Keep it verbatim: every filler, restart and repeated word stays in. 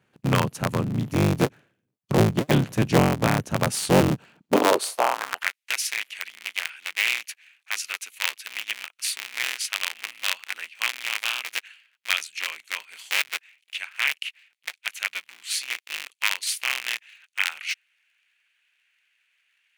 ناتوان می‌دید، روی التجا و توسل با آستان مقدس کریمه اهل بیت حضرت فاطمه معصومه سلام الله علیها می‌آورد و از جایگاه خود که حک به عتب بوسی این آستان عرش